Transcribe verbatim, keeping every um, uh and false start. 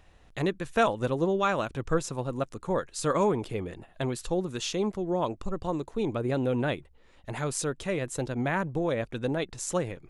And it befell that a little while after Perceval had left the court, Sir Owain came in, and was told of the shameful wrong put upon the queen by the unknown knight, and how Sir Kay had sent a mad boy after the knight to slay him.